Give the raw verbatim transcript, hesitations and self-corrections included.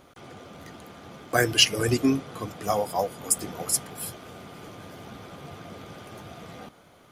Beim Beschleunigen kommt blauer Rauch aus dem Auspuff.